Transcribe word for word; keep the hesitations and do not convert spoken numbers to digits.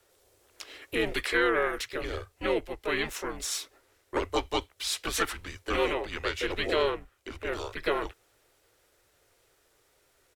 In the Kerr article. Yeah. No, but by inference. Right, but, but specifically, there no, won't no, be a mention of war. It'll be gone. It'll be yeah, gone. Be gone.